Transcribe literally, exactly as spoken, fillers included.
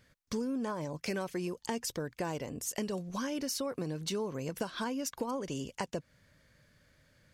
Blue Nile can offer you expert guidance and a wide assortment of jewelry of the highest quality at the